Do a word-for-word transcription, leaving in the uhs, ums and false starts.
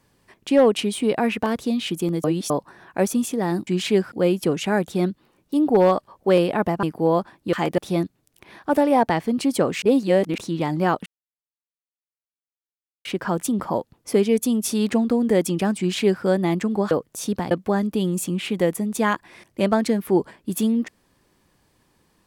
只有持续二十八天时间的余秀，而新西兰局势为九十二天，英国为二百八，美国有海的天，澳大利亚百分之九十的体燃料是靠进口。随着近期中东的紧张局势和南中国有七百的不安定形势的增加，联邦政府已经